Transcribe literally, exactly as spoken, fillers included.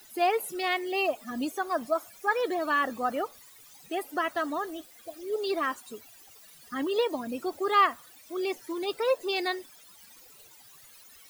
सेल्सम्यानले हामीसँग जसरी व्यवहार गर्यो त्यसबाट म निकै निराश छु। हामीले भनेको कुरा उनले सुनेकै थिएनन्।